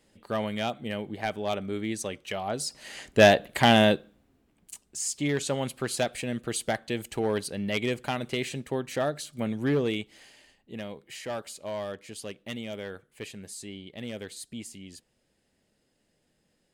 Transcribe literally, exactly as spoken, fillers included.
growing up, you know, we have a lot of movies like Jaws that kind of steer someone's perception and perspective towards a negative connotation towards sharks, when really, you know, sharks are just like any other fish in the sea, any other species.